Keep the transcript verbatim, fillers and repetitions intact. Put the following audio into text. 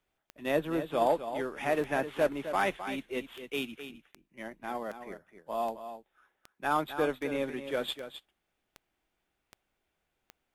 And as a result, your head is not seventy-five feet, it's eighty feet. Here, now we're up here. Well, now instead of being able to just